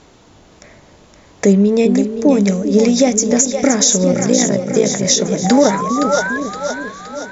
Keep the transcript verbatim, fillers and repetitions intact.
Ты меня не понял, или я тебя спрашиваю, Лера Бекрешева, дура?